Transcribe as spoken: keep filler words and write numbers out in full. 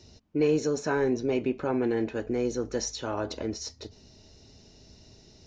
Nasal signs may be prominent with nasal discharge and st